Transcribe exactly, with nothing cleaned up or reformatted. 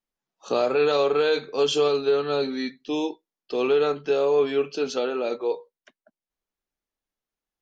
Jarrera horrek oso alde onak ditu toleranteago bihurtzen zarelako.